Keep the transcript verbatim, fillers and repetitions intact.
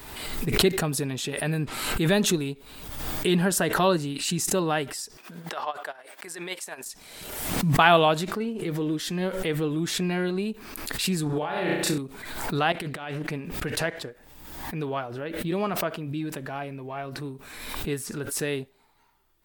the kid comes in and shit. And then eventually, in her psychology, she still likes the hot guy because it makes sense. Biologically, evolutionary, evolutionarily, she's wired to like a guy who can protect her in the wild, right? You don't want to fucking be with a guy in the wild who is, let's say,